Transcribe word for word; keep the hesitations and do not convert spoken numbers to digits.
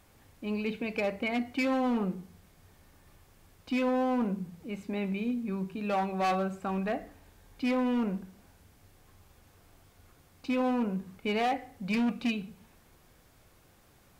English में कहते हैं ट्यून, ट्यून, इसमें भी यू की लॉन्ग वावल साउंड है, ट्यून, ट्यून। फिर है ड्यूटी,